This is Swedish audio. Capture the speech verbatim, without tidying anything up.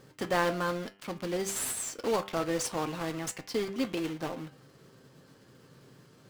där man från polis och åklagares håll har en ganska tydlig bild om